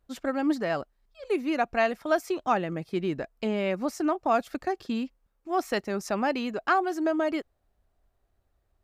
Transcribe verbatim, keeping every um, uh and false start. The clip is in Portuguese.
os problemas dela. E ele vira pra ela e fala assim, olha, minha querida, é, você não pode ficar aqui. Você tem o seu marido. Ah, mas o meu marido...